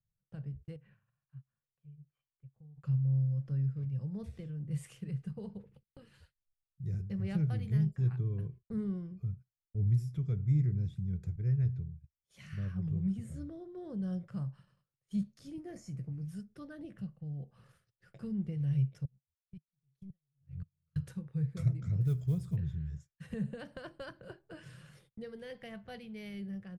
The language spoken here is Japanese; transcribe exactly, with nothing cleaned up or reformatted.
食べて、あ、現地ってこうかもというふうに思ってるんですけれど、いや、でもやっぱりなんか、うん、お水とかビールなしには食べられないと思う。いやー、もう水ももうなんかひっきりなしで、もうずっと何かこう含んでないとできないんじゃないかなと思います。体を壊すかもしれないです。でもなんかやっぱりね、なんか